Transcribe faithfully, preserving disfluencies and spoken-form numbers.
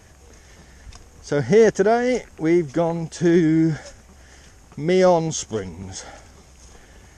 So here today we've gone to Meon Springs.